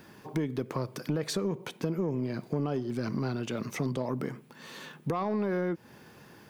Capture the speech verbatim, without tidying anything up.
byggde på att läxa upp den unge och naive managern från Derby. Brown